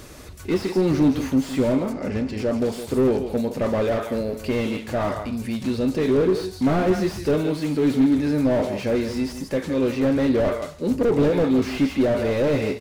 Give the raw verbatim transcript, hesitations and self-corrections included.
Esse conjunto funciona, a gente já mostrou como trabalhar com o Q M K em vídeos anteriores, mas estamos em dois mil e dezenove, já existe tecnologia melhor. Um problema do chip A V R